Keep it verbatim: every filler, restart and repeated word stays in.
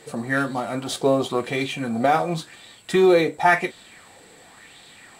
from here at my undisclosed location in the mountains to a packet